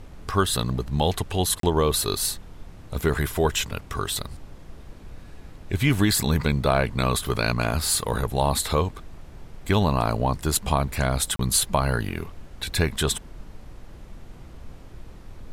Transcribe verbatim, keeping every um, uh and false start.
person with multiple sclerosis a very fortunate person. If you've recently been diagnosed with M S or have lost hope, Gil and I want this podcast to inspire you to take just